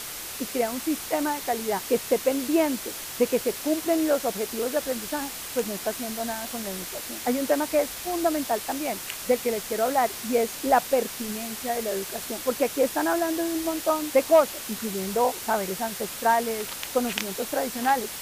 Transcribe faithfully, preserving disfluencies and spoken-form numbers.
y crea un sistema de calidad que esté pendiente de que se cumplen los objetivos de aprendizaje, pues no está haciendo nada con la educación. Hay un tema que es fundamental también, del que les quiero hablar, y es la pertinencia de la educación, porque aquí están hablando de un montón de cosas, incluyendo saberes ancestrales, conocimientos tradicionales,